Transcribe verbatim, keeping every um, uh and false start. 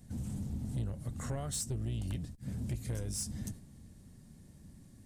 you know, across the reed, because